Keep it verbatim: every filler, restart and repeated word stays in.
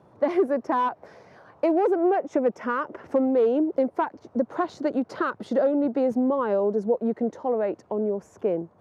There's a tap. It wasn't much of a tap for me. In fact, the pressure that you tap should only be as mild as what you can tolerate on your skin.